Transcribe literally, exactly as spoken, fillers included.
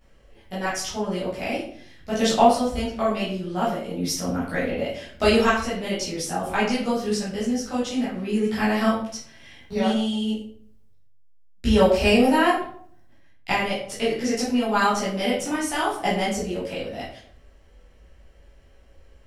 And that's totally okay. But there's also things, or maybe you love it and you're still not great at it, but you have to admit it to yourself. I did go through some business coaching that really kind of helped yeah. me be okay with that. And it, it, because it took me a while to admit it to myself and then to be okay with it.